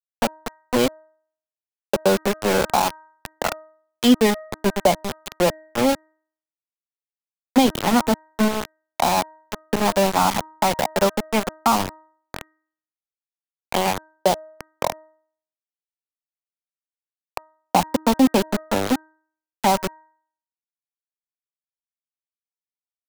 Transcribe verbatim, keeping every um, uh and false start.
either that maybe I'm not listening uh whether or not I have tried that, but over here the phone and that's that's the presentation for you. Have